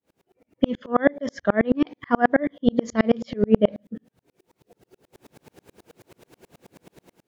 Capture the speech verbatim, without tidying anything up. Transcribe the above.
Before discarding it, however, he decided to read it.